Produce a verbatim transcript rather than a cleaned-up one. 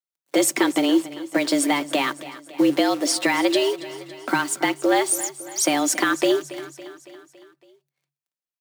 This company bridges that gap. We build the strategy, prospect lists, sales copy,